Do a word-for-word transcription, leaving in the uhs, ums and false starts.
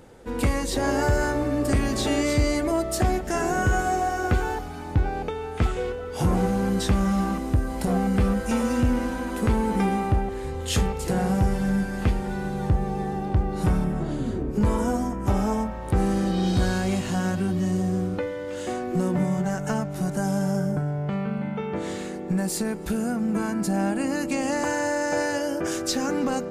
잠들지 못할까 혼자 덮는 이불이 춥다 너 없는 나의 하루는 너무나 아프다 내 슬픔과는 다르게 창밖